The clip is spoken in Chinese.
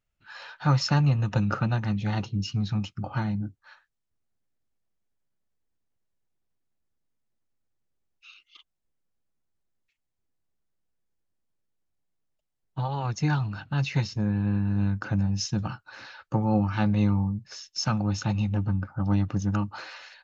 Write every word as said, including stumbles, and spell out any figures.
还有三年的本科，那感觉还挺轻松，挺快的。哦，这样啊，那确实可能是吧。不过我还没有上过三年的本科，我也不知道。